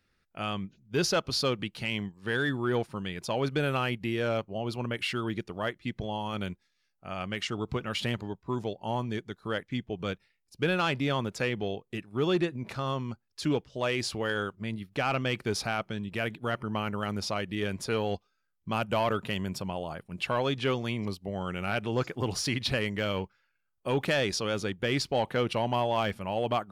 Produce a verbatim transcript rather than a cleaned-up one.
Um, this episode became very real for me. It's always been an idea. We always want to make sure we get the right people on and uh, make sure we're putting our stamp of approval on the, the correct people. But it's been an idea on the table. It really didn't come to a place where, man, you've got to make this happen. You got to wrap your mind around this idea until my daughter came into my life. When Charlie Jolene was born, and I had to look at little C J and go, okay, so as a baseball coach all my life and all about